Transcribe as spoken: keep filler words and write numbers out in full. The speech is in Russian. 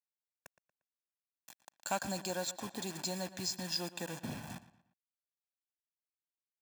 как на гироскутере где написаны джокеры